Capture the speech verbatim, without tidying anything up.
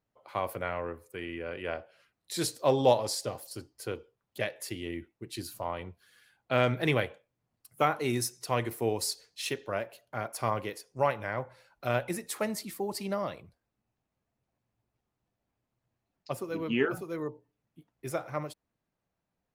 half an hour of the uh, yeah, just a lot of stuff to to get to you, which is fine. Um, anyway, that is Tiger Force Shipwreck at Target right now. Uh, is it twenty forty-nine? I thought they were. Year? I thought they were. Is that how much?